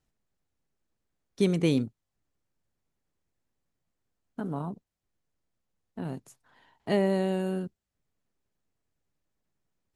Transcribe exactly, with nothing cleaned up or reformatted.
Gemideyim. Tamam. Evet. Ee,